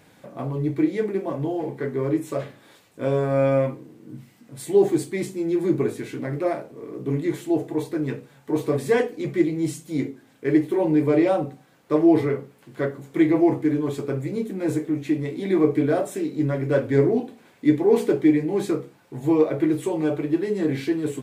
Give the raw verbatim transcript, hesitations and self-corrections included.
Оно неприемлемо, но, как говорится, э, слов из песни не выбросишь. Иногда других слов просто нет. Просто взять и перенести электронный вариант того же, как в приговор переносят обвинительное заключение, или в апелляции иногда берут и просто переносят в апелляционное определение решение суда.